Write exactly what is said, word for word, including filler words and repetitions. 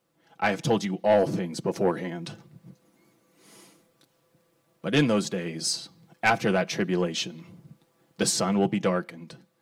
I have told you all things beforehand. But in those days, after that tribulation, the sun will be darkened,